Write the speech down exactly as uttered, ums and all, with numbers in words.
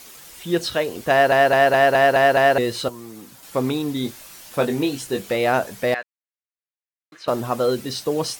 fire tre, der er der, der, der, der, der, der, der, som formentlig for det meste bærer, bærer sådan har været det store